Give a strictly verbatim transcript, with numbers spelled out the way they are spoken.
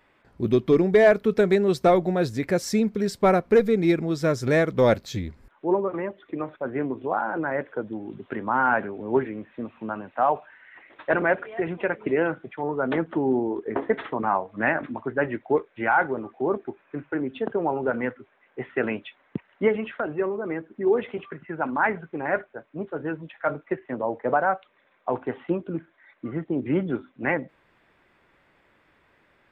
O doutor Humberto também nos dá algumas dicas simples para prevenirmos as Lerdorte. O alongamento que nós fazíamos lá na época do, do primário, hoje ensino fundamental, era uma época que a gente era criança, tinha um alongamento excepcional, né? Uma quantidade de, cor, de água no corpo que nos permitia ter um alongamento excelente. E a gente fazia alongamento. E hoje que a gente precisa mais do que na época, muitas vezes a gente acaba esquecendo algo que é barato, algo que é simples. Existem vídeos, né?